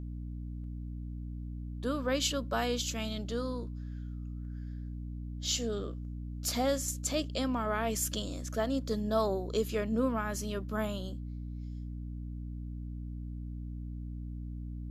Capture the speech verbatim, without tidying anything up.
Do racial bias training. Do, shoot, test, take M R I scans. Because I need to know if your neurons in your brain